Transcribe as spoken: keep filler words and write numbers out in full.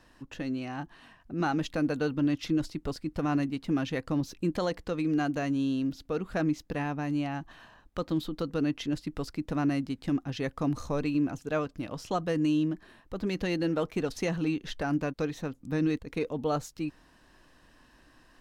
učenia. Máme štandard odbornej činnosti poskytované deťom a žiakom s intelektovým nadaním, s poruchami správania. Potom sú to odborné činnosti poskytované deťom a žiakom chorým a zdravotne oslabeným. Potom je to jeden veľký rozsiahlý štandard, ktorý sa venuje takej oblasti